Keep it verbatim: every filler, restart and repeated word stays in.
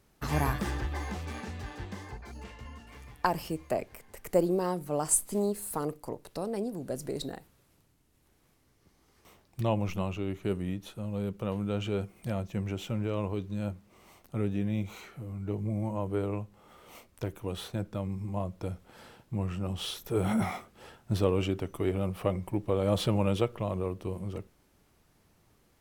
horách. Architekt, který má vlastní fanklub, to není vůbec běžné. No možná, že jich je víc, ale je pravda, že já tím, že jsem dělal hodně rodinných domů a vil, tak vlastně tam máte možnost založit takovýhle fanklub, ale já jsem ho nezakládal, to